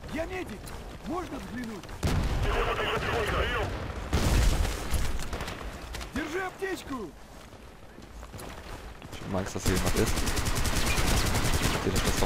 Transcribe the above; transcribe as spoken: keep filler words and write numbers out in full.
Я медик! Можно взглянуть? Держи аптечку! Макс, was hier jemand ist. Den ich das